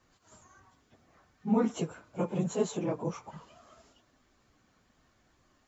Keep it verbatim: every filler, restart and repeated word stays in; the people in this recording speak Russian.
мультик про принцессу лягушку